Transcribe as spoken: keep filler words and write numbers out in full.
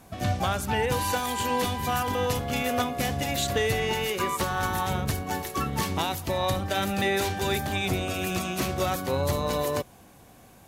Mas meu São João falou que não quer tristeza. Acorda, meu boi querido, agora.